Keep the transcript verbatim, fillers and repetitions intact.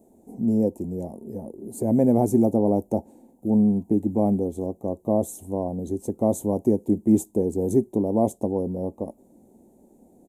mietin. Ja, ja sehän menee vähän sillä tavalla, että kun Peaky Blinders alkaa kasvaa, niin sitten se kasvaa tiettyyn pisteeseen. Sitten tulee vastavoima, joka